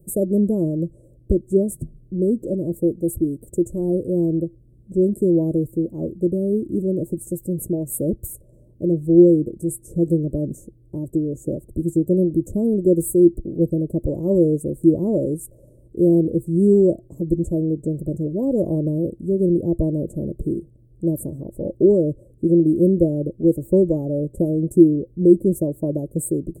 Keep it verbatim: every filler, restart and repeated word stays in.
said than done, but just make an effort this week to try and drink your water throughout the day, even if it's just in small sips, and avoid just chugging a bunch after your shift, because you're going to be trying to go to sleep within a couple hours or a few hours, and if you have been trying to drink a bunch of water all night, you're going to be up all night trying to pee, and that's not helpful. Or you're going to be in bed with a full bladder trying to make yourself fall back asleep